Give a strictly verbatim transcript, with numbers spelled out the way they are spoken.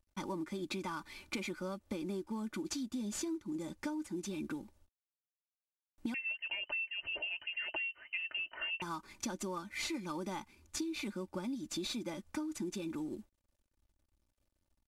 哎，我们可以知道，这是和北内郭主祭殿相同的高层建筑，叫做市楼的监视和管理集市的高层建筑物。